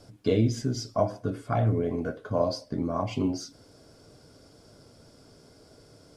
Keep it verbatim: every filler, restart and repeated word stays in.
gases of the firing that caused the Martians